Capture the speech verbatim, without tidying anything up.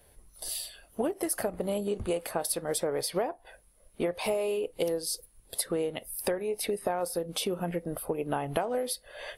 With this company, you'd be a customer service rep. Your pay is between thirty-two thousand two hundred forty-nine dollars